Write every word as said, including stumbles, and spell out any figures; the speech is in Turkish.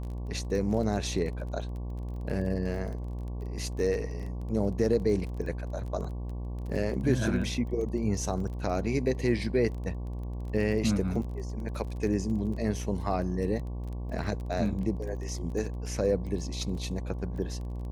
işte monarşiye kadar, ee, işte ne o derebeyliklere kadar falan ee, bir sürü evet. bir şey gördü insanlık tarihi ve tecrübe etti. Ee, işte Hı-hı. komünizm ve kapitalizm bunun en son halleri, ee, hatta Hı-hı. liberalizm de sayabiliriz, işin içine katabiliriz.